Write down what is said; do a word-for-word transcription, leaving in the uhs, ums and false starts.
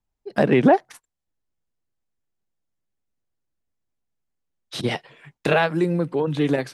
Relax. क्या travelling में कौन रिलैक्स